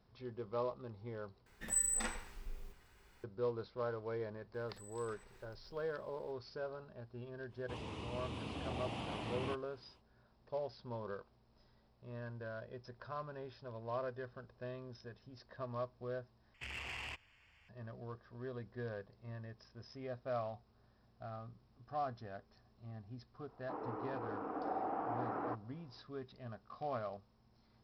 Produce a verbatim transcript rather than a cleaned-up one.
your development here to build this right away, and it does work. Uh, Slayer zero zero seven at the Energetic Forum has come up with a motorless pulse motor, and uh, it's a combination of a lot of different things that he's come up with, and it works really good. And it's the C F L um, project, and he's put that together with a reed switch and a coil,